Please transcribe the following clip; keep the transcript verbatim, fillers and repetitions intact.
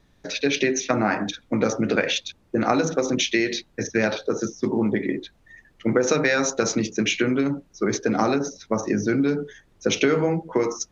der stets verneint und das mit Recht. Denn alles, was entsteht, ist wert, dass es zugrunde geht. Drum besser wär's, dass nichts entstünde, so ist denn alles, was ihr Sünde, Zerstörung, kurz